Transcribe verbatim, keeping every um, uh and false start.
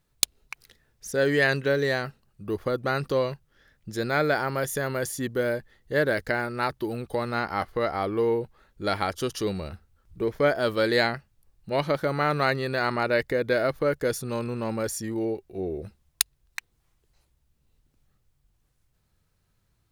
Se wuiadrelia, ɖoƒe gbãtɔ, dzena le ame sia ame si be ye ɖeka nato ŋkɔ na aƒe alo le hatsotso me. Ɖoƒe evelia, mɔxexe manɔ anyi ne ame aɖeke ɖe eƒe kesinɔnumesiwo o.